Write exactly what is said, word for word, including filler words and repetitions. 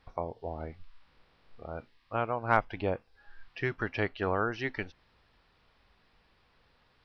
outline. But I don't have to get too particular, as you can